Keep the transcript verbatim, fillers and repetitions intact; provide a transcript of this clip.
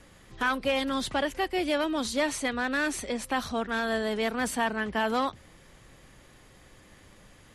Aunque nos parezca que llevamos ya semanas, esta jornada de viernes ha arrancado